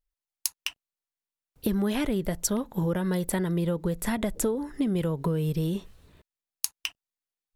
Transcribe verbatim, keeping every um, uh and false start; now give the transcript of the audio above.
ĩmwe harĩ ithatũ kũhũra maita na mĩrongo ĩtandatũ nĩ mĩrongo ĩrĩ.